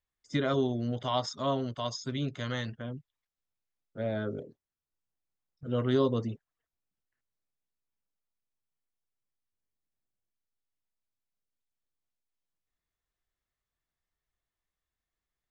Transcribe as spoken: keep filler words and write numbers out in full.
كتير قوي ومتعص اه ومتعصبين كمان، فاهم؟ آه للرياضة دي.